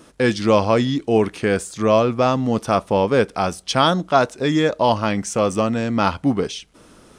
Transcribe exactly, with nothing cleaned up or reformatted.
اجراهایی ارکسترال و متفاوت از چند قطعه آهنگسازان محبوبش.